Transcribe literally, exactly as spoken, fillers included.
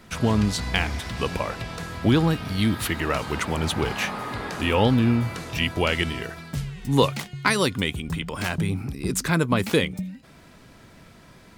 Which one's at the park? We'll let you figure out which one is which. The all-new Jeep Wagoneer. Look, I like making people happy. It's kind of my thing.